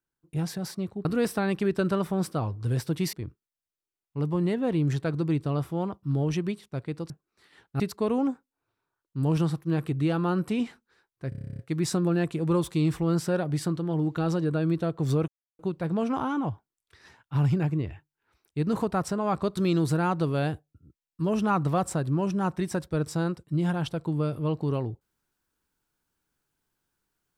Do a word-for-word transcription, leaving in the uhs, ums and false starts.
ja si asi nekúpim. Na druhej strane, keby ten telefón stál dvestotisíc, lebo neverím, že tak dobrý telefón môže byť v takejto na tisíc korún, možno sa tu nejaké diamanty, tak keby som bol nejaký obrovský influencer, aby som to mohol ukázať a daj mi to ako vzorku, tak možno áno, ale inak nie. Jednoducho tá cenová kot mínus rádové, možná dvadsať, možná tridsať percent nehráš takú veľkú rolu.